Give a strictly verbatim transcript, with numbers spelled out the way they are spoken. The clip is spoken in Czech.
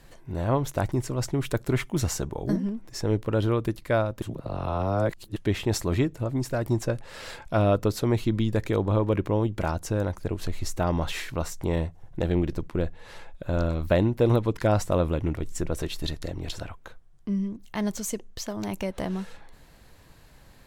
Ne, já mám státnice vlastně už tak trošku za sebou. Uh-huh. Ty se mi podařilo teďka úspěšně složit hlavní státnice. A to, co mi chybí, tak je obhajoba diplomové práce, na kterou se chystám až vlastně, nevím, kdy to půjde uh, ven tenhle podcast, ale v lednu dva tisíce dvacet čtyři, téměř za rok. Uh-huh. A na co jsi psal, na jaké téma?